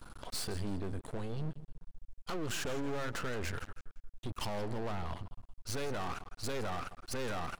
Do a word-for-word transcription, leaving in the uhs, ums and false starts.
said he to the queen. I will show you our treasure. He called aloud, Zadok, Zadok, Zadok.